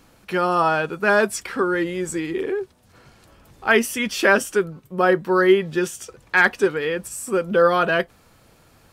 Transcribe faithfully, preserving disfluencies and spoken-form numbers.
god, that's crazy. I see chest and my brain just activates the neuron act.